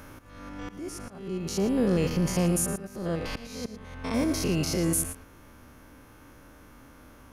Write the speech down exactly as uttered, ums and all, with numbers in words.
This copy generally contains location and features